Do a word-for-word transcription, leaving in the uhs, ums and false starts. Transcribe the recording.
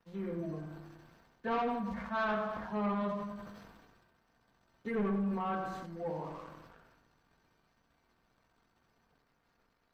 You don't have to do much work.